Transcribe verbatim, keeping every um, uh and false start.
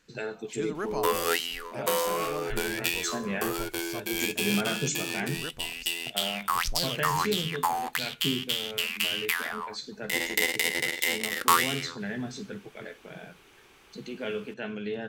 Utána tudjuk, hogy... Sanyját, hogy már átosmatán. Potensi untuk laki balik ke angka sekitar tujuh puluh persen. Masih terbuka lebar. Jadi kalau kita melihat